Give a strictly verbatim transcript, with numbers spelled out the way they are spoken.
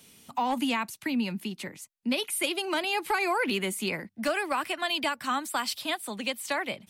all the app's premium features. Make saving money a priority this year. Go to rocketmoney.com slash cancel to get started.